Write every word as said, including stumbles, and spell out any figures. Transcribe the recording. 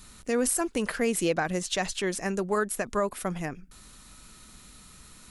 There was something crazy about his gestures and the words that broke from him.